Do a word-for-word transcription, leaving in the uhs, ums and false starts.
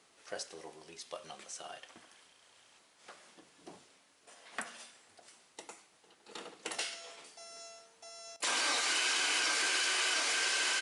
press the little release button on the side.